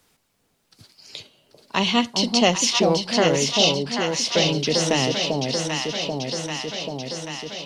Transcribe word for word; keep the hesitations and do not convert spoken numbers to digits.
I had to test your courage, a stranger said.